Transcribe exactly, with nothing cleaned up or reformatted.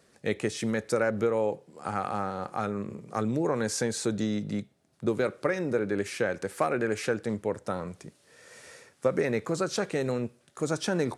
e che ci metterebbero a, a, al, al muro, nel senso di, di dover prendere delle scelte, fare delle scelte importanti. Va bene, cosa c'è che non, cosa c'è nel